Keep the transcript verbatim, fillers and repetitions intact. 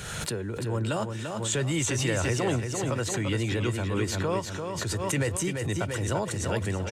Loin de là. Cela dit, Cécile a raison, c'est pas parce que Yannick Jadot fait un mauvais score que cette thématique n'est pas présente, et c'est vrai que Mélenchon